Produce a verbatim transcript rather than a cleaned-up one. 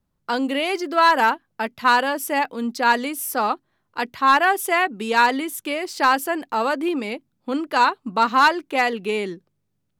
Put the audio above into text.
अंग्रेज द्वारा अठारह सए उनचालीस सँ अठारह सए बियालीस के शासन अवधिमे हुनका बहाल कयल गेल।